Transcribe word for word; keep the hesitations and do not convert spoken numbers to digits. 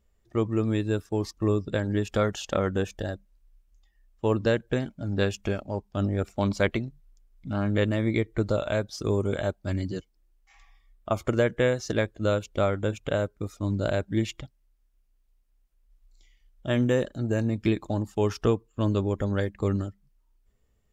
Problem is a force close and restart Stardust app. For that, just open your phone setting and navigate to the apps or app manager. After that, select the Stardust app from the app list and then click on Force Stop from the bottom right corner.